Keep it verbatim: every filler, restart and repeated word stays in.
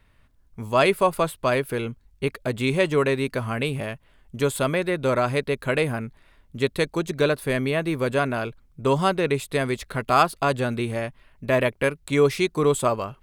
wife of a ਸਪਾਈ film ਇੱਕ ਅਜਿਹੇ ਜੋੜੇ ਦੀ ਕਹਾਣੀ ਹੈ ਜੋ ਸਮੇਂ ਦੇ ਦੌਰਾਹੇ ਤੇ ਖੜ੍ਹੇ ਹਨ, ਜਿੱਥੇ ਕੁਝ ਗ਼ਲਤਫ਼ਹਿਮੀਆਂ ਦੀ ਵਜ੍ਹਾ ਨਾਲ ਦੋਹਾਂ ਦੇ ਰਿਸ਼ਤਿਆਂ ਵਿੱਚ ਖਟਾਸ ਆ ਜਾਂਦੀ ਹੈ ਡਾਇਰੈਕਟਰ ਕਿਯੋਸ਼ੀ ਕੁਰੋਸਾਵਾ